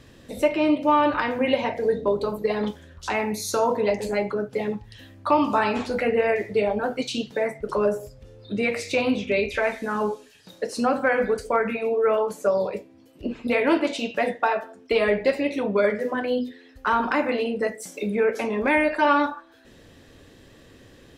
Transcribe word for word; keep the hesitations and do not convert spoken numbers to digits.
The second one, I'm really happy with both of them. I am so glad that I got them. Combined together, they are not the cheapest because the exchange rate right now, it's not very good for the euro, so it, they're not the cheapest, but they are definitely worth the money. Um, I believe that if you're in America,